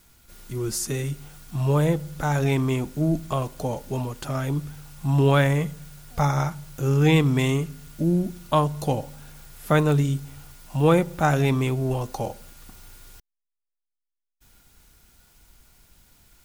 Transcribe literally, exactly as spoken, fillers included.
You will say, moi pas remen ou encore. One more time. Moi pas remen ou encore. Finally, moi pas remen ou encore.